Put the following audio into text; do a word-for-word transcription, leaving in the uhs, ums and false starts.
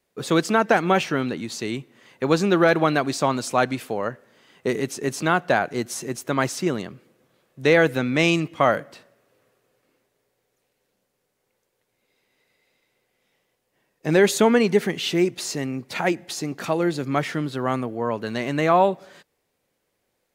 So it's not that mushroom that you see. It wasn't the red one that we saw on the slide before. It's, it's not that. It's, it's the mycelium. They are the main part. And there's so many different shapes and types and colors of mushrooms around the world. And they, and they all